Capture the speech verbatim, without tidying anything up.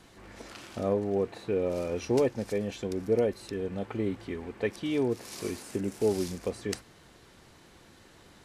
Вот. Желательно, конечно, выбирать наклейки вот такие вот, то есть целиковые непосредственно.